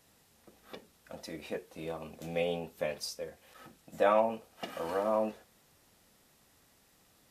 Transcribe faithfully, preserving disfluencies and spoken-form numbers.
until you hit the, um, the main fence there. Down, around,